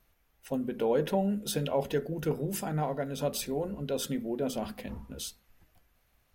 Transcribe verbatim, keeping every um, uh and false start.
Von Bedeutung sind auch der gute Ruf einer Organisation und das Niveau der Sachkenntnis.